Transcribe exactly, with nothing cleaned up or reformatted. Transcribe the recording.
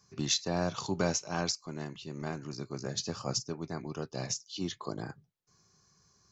بیشتر خوب است عرض کنم که من روز گذشته خواسته بودم او را دستگیر کنم.